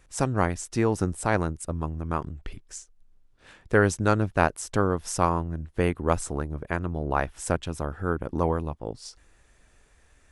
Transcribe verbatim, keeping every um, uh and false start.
sunrise steals in silence among the mountain peaks. There is none of that stir of song and vague rustling of animal life such as are heard at lower levels.